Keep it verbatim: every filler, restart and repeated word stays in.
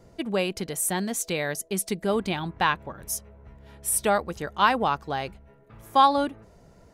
The way to descend the stairs is to go down backwards. Start with your I walk leg, followed